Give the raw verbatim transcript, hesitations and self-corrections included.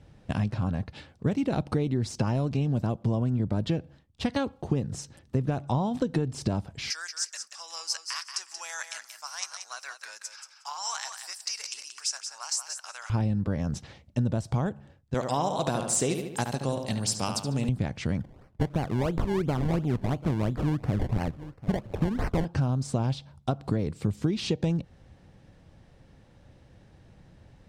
Iconic. Ready to upgrade your style game without blowing your budget? Check out Quince. They've got all the good stuff. Shirts and polos, activewear, and fine leather goods, all at fifty to eighty percent less than other high-end brands. And the best part? They're all about safe, ethical, and responsible manufacturing. Get that luxury download without the luxury price tag. Hit up quince dot com slash upgrade for free shipping.